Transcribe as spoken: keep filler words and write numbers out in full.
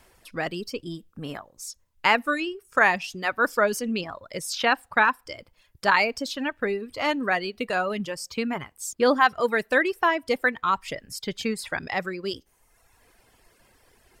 ready-to-eat meals. Every fresh, never-frozen meal is chef-crafted, dietitian-approved, and ready to go in just two minutes. You'll have over thirty-five different options to choose from every week.